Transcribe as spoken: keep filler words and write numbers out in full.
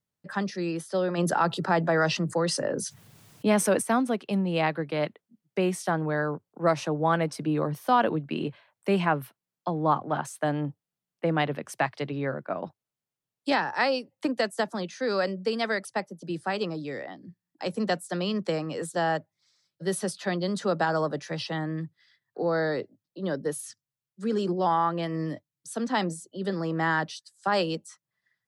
the country still remains occupied by Russian forces. Yeah, so it sounds like in the aggregate, based on where Russia wanted to be or thought it would be, they have a lot less than they might have expected a year ago. Yeah, I think that's definitely true. And they never expected to be fighting a year in. I think that's the main thing, is that this has turned into a battle of attrition, or, you know, this really long and sometimes evenly matched fight